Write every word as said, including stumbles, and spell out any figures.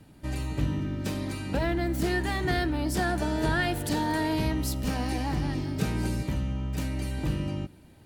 Burning through the memories of a lifetime's past.